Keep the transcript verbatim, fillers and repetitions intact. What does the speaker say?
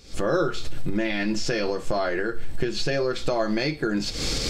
first manned sailor fighter, because Sailor Star Maker and